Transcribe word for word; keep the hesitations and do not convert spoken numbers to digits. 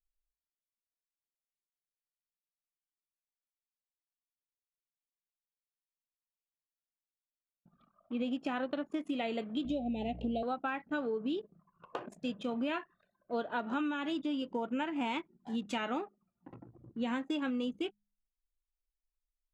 ये देखिए चारों तरफ से सिलाई लग गई, जो हमारा खुला हुआ पार्ट था वो भी स्टिच हो गया। और अब हमारी जो ये कॉर्नर है ये चारों, यहाँ से हमने इसे